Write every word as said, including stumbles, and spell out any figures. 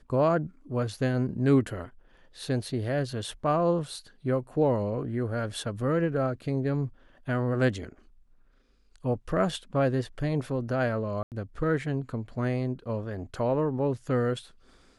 God was then neuter. Since he has espoused your quarrel, you have subverted our kingdom and religion. Oppressed by this painful dialogue, the Persian complained of intolerable thirst